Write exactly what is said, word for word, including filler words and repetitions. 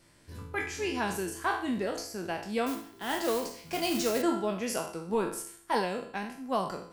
Where tree houses have been built so that young and old can enjoy the wonders of the woods. Hello and welcome.